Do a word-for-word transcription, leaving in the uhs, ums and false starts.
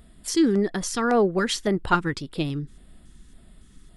Soon a sorrow worse than poverty came.